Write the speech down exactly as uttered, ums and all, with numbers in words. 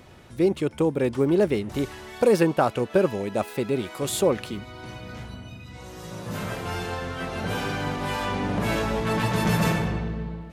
venti ottobre duemilaventi, presentato per voi da Federico Solchi.